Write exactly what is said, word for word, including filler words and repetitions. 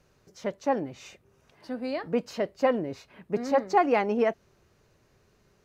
بتشتشلنش. شو هي؟ بتشتشلنش. بتشتشل يعني هي